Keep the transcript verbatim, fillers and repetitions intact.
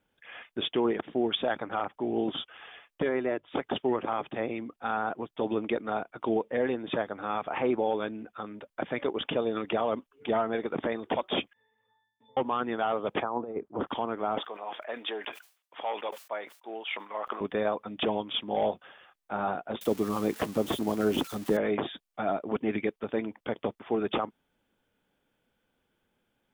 the story of four second-half goals. Derry led six four at half-time, uh, with Dublin getting a, a goal early in the second half, a high ball in, and I think it was Killian O'Gara maybe got the final touch. Man United a penalty with Conor Glass going off injured, followed up by goals from Larkin O'Dell and John Small, uh, as Dublin ran out convincing winners, and Derry's uh, would need to get the thing picked up before the champ.